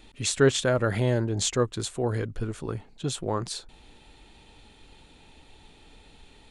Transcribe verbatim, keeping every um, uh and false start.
She stretched out her hand and stroked his forehead pitifully, just once.